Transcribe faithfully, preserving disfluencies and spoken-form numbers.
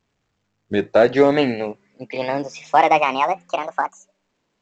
Metade homem nu, inclinando-se fora da janela, tirando fotos.